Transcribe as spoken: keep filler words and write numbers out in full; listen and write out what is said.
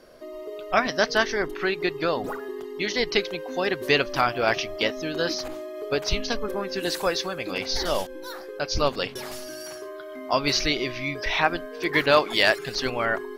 Alright, that's actually a pretty good go. Usually it takes me quite a bit of time to actually get through this, but it seems like we're going through this quite swimmingly, so that's lovely. Obviously, if you haven't figured out yet, considering we're